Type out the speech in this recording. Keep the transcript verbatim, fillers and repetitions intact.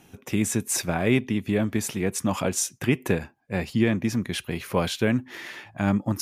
These zwei, die wir ein bisschen jetzt noch als dritte äh, hier in diesem Gespräch vorstellen. Ähm, und